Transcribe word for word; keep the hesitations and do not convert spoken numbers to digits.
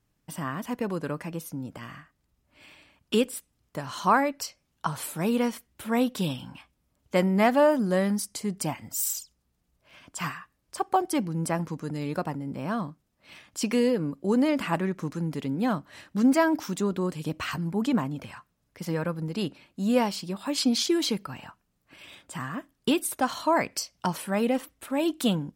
가사 살펴보도록 하겠습니다. It's the heart afraid of breaking that never learns to dance. 자, 첫 번째 문장 부분을 읽어봤는데요. 지금 오늘 다룰 부분들은요. 문장 구조도 되게 반복이 많이 돼요. 그래서 여러분들이 이해하시기 훨씬 쉬우실 거예요. 자, It's the heart afraid of breaking